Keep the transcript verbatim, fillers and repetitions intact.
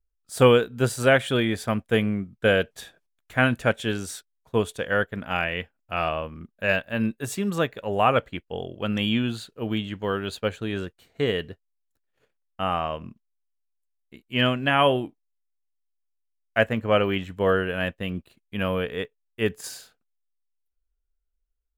So this is actually something that kind of touches close to Eric and I. Um, and, and it seems like a lot of people, when they use a Ouija board, especially as a kid, um, y- you know, now I think about a Ouija board and I think, you know, it it's